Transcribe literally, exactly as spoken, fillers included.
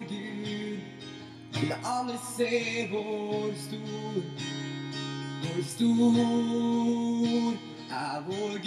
Gud, vill aldrig se vår stor, vår stor är vår Gud.